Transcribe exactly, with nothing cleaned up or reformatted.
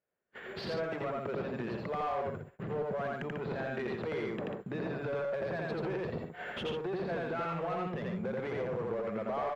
seventy-one percent is plowed, four point two percent is paved. This is the essence of it. So this has done one thing that we have forgotten about.